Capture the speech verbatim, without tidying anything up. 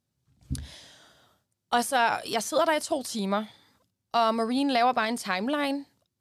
Og så, jeg sidder der i to timer, og Maureen laver bare en timeline,